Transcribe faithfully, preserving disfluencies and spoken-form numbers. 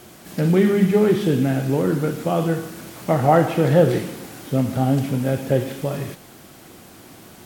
And we rejoice in that, Lord. But, Father, our hearts are heavy sometimes when that takes place.